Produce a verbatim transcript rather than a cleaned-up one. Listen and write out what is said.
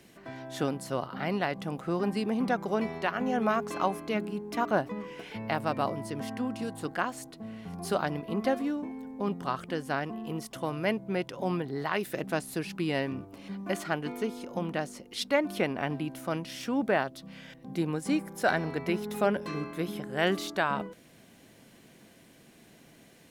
Schon zur Einleitung hören Sie im Hintergrund Daniel Marx auf der Gitarre. Er war bei uns im Studio zu Gast zu einem Interview und brachte sein Instrument mit, um live etwas zu spielen. Es handelt sich um das Ständchen, ein Lied von Schubert. Die Musik zu einem Gedicht von Ludwig Rellstab.